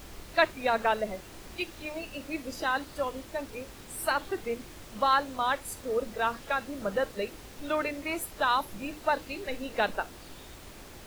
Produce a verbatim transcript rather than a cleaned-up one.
ਘਟੀਆ ਗੱਲ ਹੈ ਕਿ ਕਿਵੇਂ ਇਹ ਵਿਸ਼ਾਲ ਚੌਵੀ ਘੰਟੇ ਸੱਤ ਦਿਨ ਵਾਲਮਾਰਟ ਸਟੋਰ ਗ੍ਰਾਹਕਾਂ ਦੀ ਮਦਦ ਲਈ ਲੋੜੀਂਦੇ ਸਟਾਫ ਦੀ ਭਰਤੀ ਨਹੀਂ ਕਰਦਾ।